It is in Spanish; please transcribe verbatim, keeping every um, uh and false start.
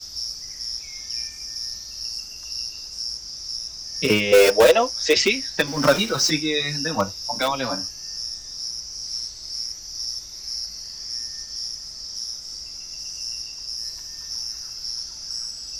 Eh, bueno, sí, sí, tengo un ratito, así que démosle, pongámosle bueno.